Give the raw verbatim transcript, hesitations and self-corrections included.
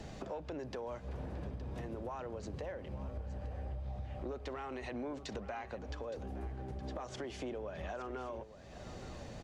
Opened the door, and the water wasn't there anymore. We looked around and it had moved to the back of the toilet. It's about three feet away. I don't know.